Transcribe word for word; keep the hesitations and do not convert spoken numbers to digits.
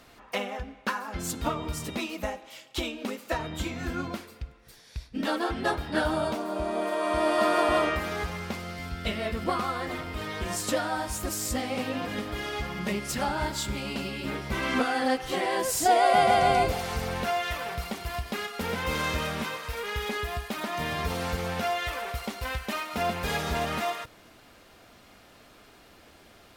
Am I supposed to be that king without you? No, no, no, no. Everyone is just the same. They touch me, but I can't say.